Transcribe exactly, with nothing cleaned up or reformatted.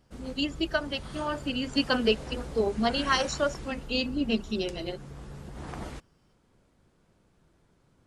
Movies भी कम देखती हूँ और सीरीज भी कम देखती हूँ, तो मनी हाइस्ट और स्क्विड गेम ही देखी है मैंने।